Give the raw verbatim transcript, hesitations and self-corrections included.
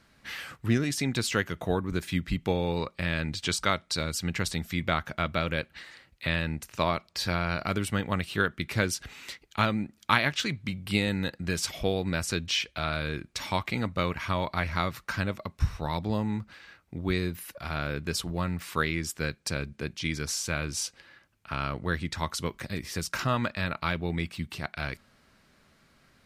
really seemed to strike a chord with a few people, and just got uh, some interesting feedback about it, and thought uh, others might want to hear it, because um, I actually begin this whole message uh, talking about how I have kind of a problem with uh, this one phrase that uh, that Jesus says, uh, where he talks about, he says, "Come and I will make you ca- uh,